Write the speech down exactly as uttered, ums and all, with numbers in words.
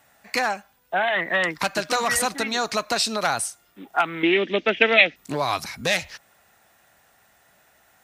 اي اي حتى لتوا خسرت مئة وثلاثة عشر راس. مئة وثلاثة عشر راس واضح. به